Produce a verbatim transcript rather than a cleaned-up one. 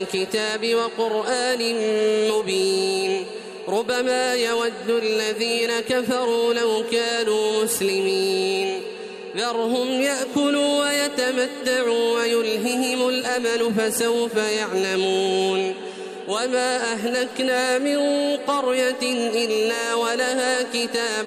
الكتاب وقرآن مبين ربما يود الذين كفروا لو كانوا مسلمين ذرهم يأكلوا ويتمتعوا ويلههم الأمل فسوف يعلمون وما أهلكنا من قرية إلا ولها كتاب